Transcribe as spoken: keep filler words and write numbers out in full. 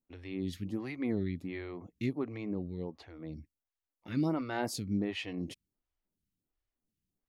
these, would you leave me a review? It would mean the world to me. I'm on a massive mission to